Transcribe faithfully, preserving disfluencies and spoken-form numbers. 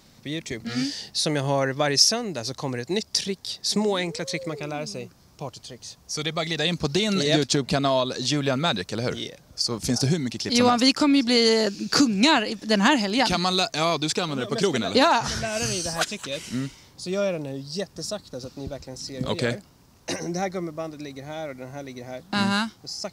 på YouTube. Mm. Som jag har varje söndag, så kommer det ett nytt trick. Små enkla trick man kan lära sig. Partytricks. Så det är bara att glida in på din yep. YouTube-kanal Julian Magic, eller hur? Yeah. Så finns det hur mycket klipp som Johan, vi kommer ju bli kungar den här helgen. Kan man ja, du ska använda det på krogen, eller? Ja. Jag lära dig det här tricket. Mm. Så gör jag det nu jättesakta så att ni verkligen ser hur okay. jag gör. Det här gummibandet ligger här och den här ligger här. Uh-huh. Och